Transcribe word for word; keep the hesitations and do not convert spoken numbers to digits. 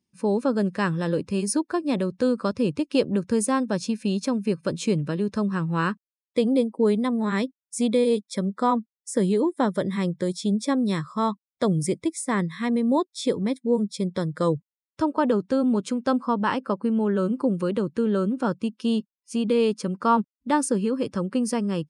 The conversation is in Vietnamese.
phố và gần cảng là lợi thế giúp các nhà đầu tư có thể tiết kiệm được thời gian và chi phí trong việc vận chuyển và lưu thông hàng hóa. Tính đến cuối năm ngoái, G D chấm com sở hữu và vận hành tới chín trăm nhà kho, tổng diện tích sàn hai mươi mốt triệu mét vuông trên toàn cầu. Thông qua đầu tư một trung tâm kho bãi có quy mô lớn cùng với đầu tư lớn vào Tiki, G D chấm com đang sở hữu hệ thống kinh doanh ngày